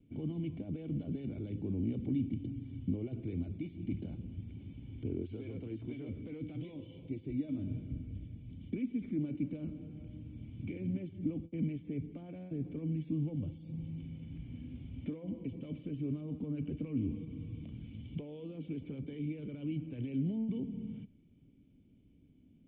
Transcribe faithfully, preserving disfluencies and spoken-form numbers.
económica verdadera, la economía política, no la crematística. Pero esa pero, es otra discusión. Pero, pero también... Dos, que se llaman crisis climática, que es lo que me separa de Trump y sus bombas. Trump está obsesionado con el petróleo. Toda su estrategia gravita en el mundo